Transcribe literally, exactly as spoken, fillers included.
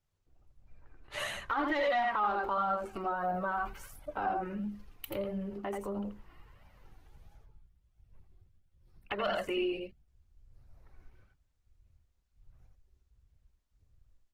I don't know how I passed my maths um, in high school. I got a C.